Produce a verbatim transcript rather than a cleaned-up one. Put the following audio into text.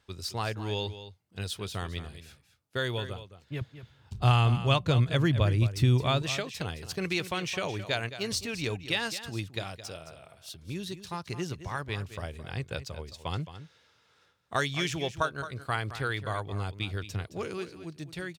with a slide rule and a Swiss Army knife. Very well done. Yep, yep. Um, welcome, everybody, to uh, the show tonight. It's going to be a fun show. We've got an in-studio guest. We've got uh, some music talk. It is a bar band Friday night. That's always fun. Our usual partner in crime, Terry Barr, will not be here tonight. What, what, what, did Terry